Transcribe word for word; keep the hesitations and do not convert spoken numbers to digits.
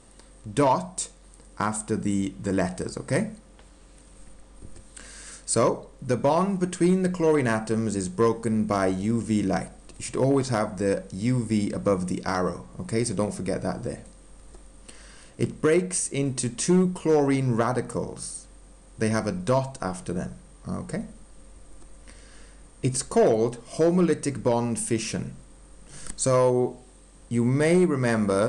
dot after the, the letters, okay? So the bond between the chlorine atoms is broken by U V light. You should always have the U V above the arrow, okay? So don't forget that there. It breaks into two chlorine radicals. They have a dot after them, okay? It's called homolytic bond fission. So you may remember